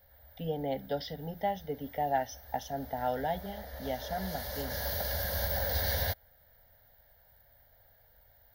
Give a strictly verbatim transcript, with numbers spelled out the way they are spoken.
Tiene dos ermitas dedicadas a Santa Olalla y a San Martín.